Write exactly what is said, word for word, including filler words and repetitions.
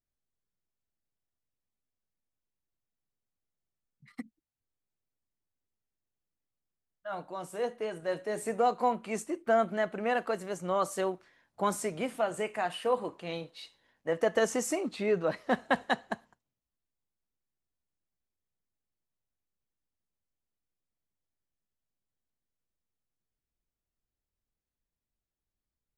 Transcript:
Não, com certeza, deve ter sido uma conquista e tanto, né? A primeira coisa que você vê, nossa, eu consegui fazer cachorro quente. Deve ter até esse sentido. Ué.